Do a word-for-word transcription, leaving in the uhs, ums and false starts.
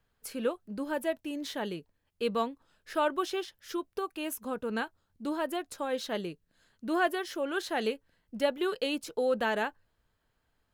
ছিল দুহাজার তিন সালে এবং সর্বশেষ সুপ্ত কেস ঘটনা দুহাজার ছয় সালে; দুহাজার ষোলো সালে ডব্লিউএইচও দ্বারা